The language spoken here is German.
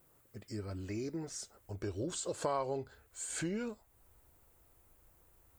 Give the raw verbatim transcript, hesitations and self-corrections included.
mit ihrer Lebens- und Berufserfahrung für